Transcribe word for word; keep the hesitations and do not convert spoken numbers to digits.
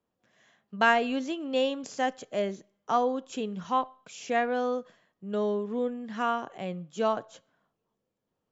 by using names such as Ow Chin Hock Cheryl Noronha and George